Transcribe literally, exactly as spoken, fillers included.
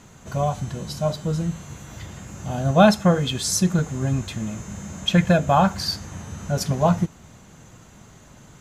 off until it stops buzzing. Uh, and the last part is your cyclic ring tuning. Check that box. That's going to lock the